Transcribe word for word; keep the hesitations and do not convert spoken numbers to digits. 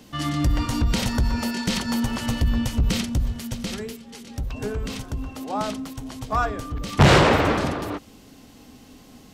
Three, two, one, fire!